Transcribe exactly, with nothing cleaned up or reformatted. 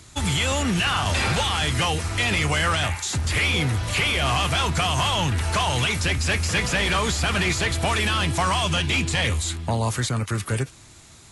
You now. Why go anywhere else? Team Kia of El Cajon. Call eight six six, six eight zero, seven six four nine for all the details. All offers on approved credit.